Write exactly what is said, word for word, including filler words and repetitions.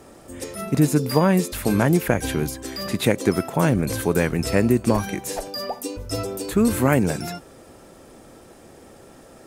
It is advised for manufacturers to check the requirements for their intended markets. TÜV Rheinland